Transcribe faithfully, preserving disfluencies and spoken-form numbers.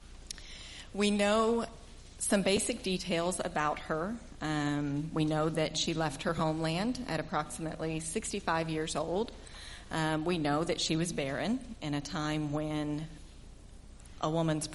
We know some basic details about her. Um, we know that she left her homeland at approximately sixty-five years old. Um, we know that she was barren in a time when a woman's